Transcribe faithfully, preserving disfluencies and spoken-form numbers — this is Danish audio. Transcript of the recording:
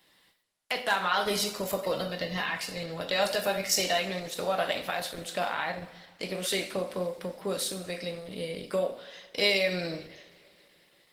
at der er meget risiko forbundet med den her aktie lige nu, og det er også derfor, at vi kan se, at der er ikke nogen investorer, der rent faktisk ønsker at eje den. Det kan du se på, på, på kursudviklingen i, i går. Øhm,